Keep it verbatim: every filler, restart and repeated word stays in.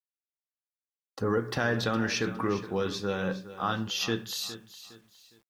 The Riptide's ownership group was the Anschutz.